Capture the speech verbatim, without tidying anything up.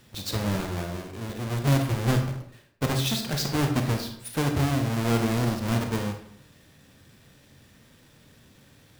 It's, uh, it, it was not for them. But it's just, I suppose, because Philippines and the way it is might have been